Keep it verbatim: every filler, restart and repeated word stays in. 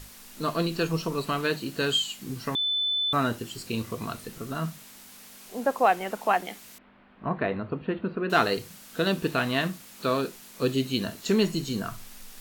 no oni też muszą rozmawiać i też muszą znane te wszystkie informacje, prawda? Dokładnie, dokładnie. Okej, okay, no to przejdźmy sobie dalej. Kolejne pytanie to o dziedzinę. Czym jest dziedzina?